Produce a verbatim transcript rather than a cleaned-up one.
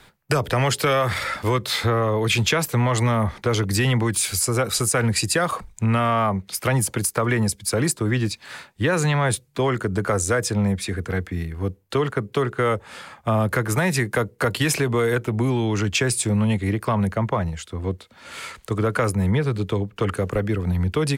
Да, потому что вот э, очень часто можно даже где-нибудь в, со- в социальных сетях на странице представления специалиста увидеть: я занимаюсь только доказательной психотерапией. Вот только-только, э, как, знаете, как, как если бы это было уже частью ну, некой рекламной кампании, что вот только доказанные методы, то, только апробированные методики,